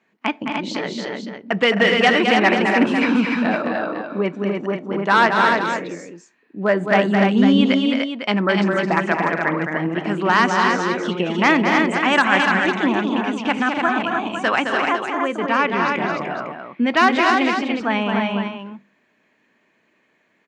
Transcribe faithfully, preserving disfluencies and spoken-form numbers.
I think you should. should. The, the, the other thing that I was thinking of with, with, with, with Dodgers was that you need an emergency backup order for your thing, because last year with Kike Hernandez, I had a hard time picking him because he kept not playing. So I thought that's the way the Dodgers go. And the Dodgers are going to keep playing